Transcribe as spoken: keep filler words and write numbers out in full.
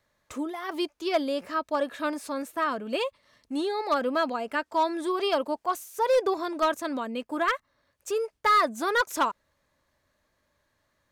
ठुला वित्तीय लेखापरीक्षण संस्थाहरूले नियमहरूमा भएका कमजोरीहरूको कसरी दोहन गर्छन् भन्ने कुरा चिन्ताजनक छ।